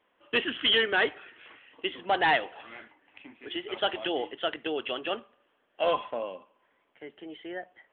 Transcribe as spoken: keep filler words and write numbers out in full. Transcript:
This is for you, mate. This is my nail. Which is, it's like a door. It's like a door, John John. Oh. Can, can you see that?